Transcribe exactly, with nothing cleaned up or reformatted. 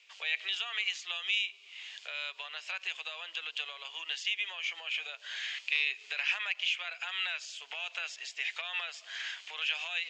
و یک نظام اسلامی با نصرت خداوند جل جلاله نصیب ما شما شده که در همه کشور امن است، ثبات است، استحکام است، پروژه های